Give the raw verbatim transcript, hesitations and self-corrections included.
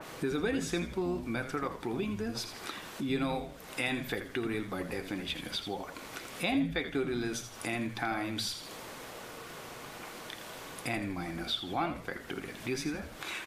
There's a very simple method of proving this. You know, n factorial by definition is what? N factorial is n times n minus one factorial. Do you see that?